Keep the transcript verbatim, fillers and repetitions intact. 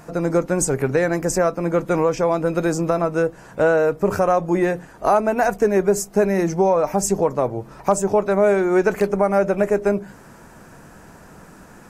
نگرتن سرکرده یعنی کسی هات نگرتن روش آوان تندر زندان هذا پر خراب بويه اما نفتني بس تاني جبوا حسي خورد ابو حسي خورد ما ويدر كتبان هذا نكتن